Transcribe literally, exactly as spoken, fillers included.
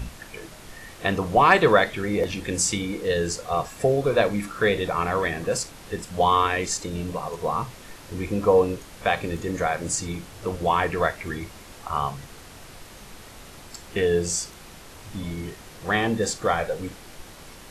And the Y directory, as you can see, is a folder that we've created on our RAM disk. It's Y, Steam, blah, blah, blah. And we can go in, back into DimDrive and see the Y directory um, is the RAM disk drive that we